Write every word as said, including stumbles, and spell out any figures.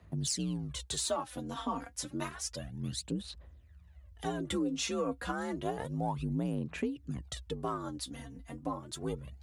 and seemed to soften the hearts of master and mistress, and to ensure kinder and more humane treatment to bondsmen and bondswomen.